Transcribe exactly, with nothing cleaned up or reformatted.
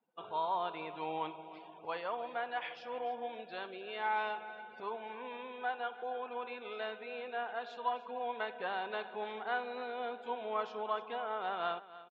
خالدون ويوم نحشرهم جميعا ثم نقول للذين أشركوا مكانكم أنتم وشركاء